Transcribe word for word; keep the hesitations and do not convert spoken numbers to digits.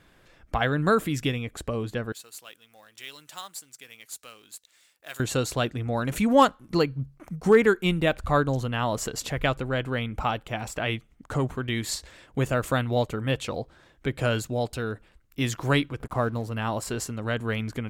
Byron Murphy's getting exposed ever so slightly more, and Jalen Thompson's getting exposed ever so slightly more. And if you want like greater in-depth Cardinals analysis, check out the Red Rain podcast I co-produce with our friend Walter Mitchell, because Walter is great with the Cardinals analysis, and the Red Rain's going to